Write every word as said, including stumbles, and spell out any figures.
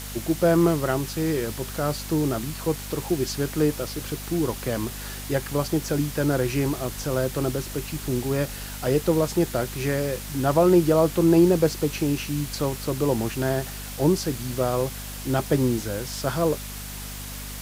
Ukupem v rámci podcastu Na východ trochu vysvětlit asi před půl rokem, jak vlastně celý ten režim a celé to nebezpečí funguje. A je to vlastně tak, že Navalny dělal to nejnebezpečnější, co, co bylo možné. On se díval na peníze, sahal